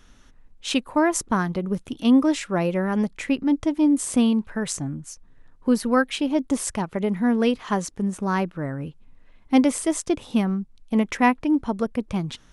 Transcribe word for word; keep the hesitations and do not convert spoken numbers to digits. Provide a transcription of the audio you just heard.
She corresponded with the English writer on the treatment of insane persons, whose work she had discovered in her late husband's library, and assisted him in attracting public attention.